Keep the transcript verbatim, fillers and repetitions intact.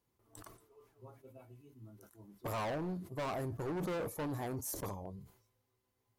Braun war ein Bruder von Heinz Braun.